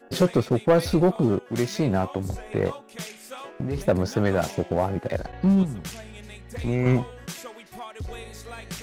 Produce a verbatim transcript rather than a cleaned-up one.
ちょっとそこはすごく嬉しいなと思って、できた娘だそこはみたいな。うん。ね。